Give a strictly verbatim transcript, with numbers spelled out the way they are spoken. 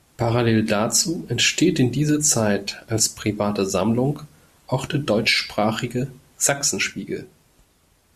Parallel dazu entsteht in dieser Zeit als private Sammlung auch der deutschsprachige "Sachsenspiegel".